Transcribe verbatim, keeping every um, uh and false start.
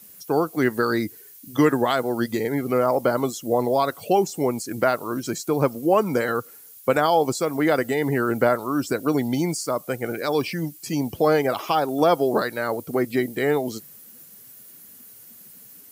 historically a very good rivalry game, even though Alabama's won a lot of close ones in Baton Rouge. They still have won there. But now all of a sudden we got a game here in Baton Rouge that really means something, and an L S U team playing at a high level right now with the way Jayden Daniels is